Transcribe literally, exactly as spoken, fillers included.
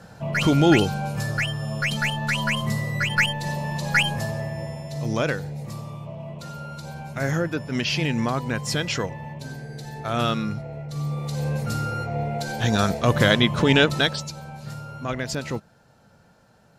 Cool move. A letter. I heard that the machine in Mognet Central. Um... Hang on. Okay, I need Queen up next. Mognet Central.